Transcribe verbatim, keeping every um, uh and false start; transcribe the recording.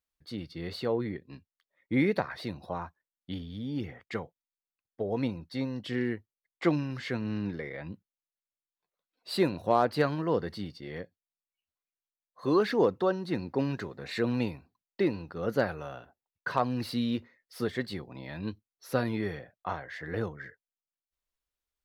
季节消陨，雨打杏花一夜骤。薄命金枝终生怜。杏花将落的季节，和硕端静公主的生命定格在了康熙四十九年三月二十六日。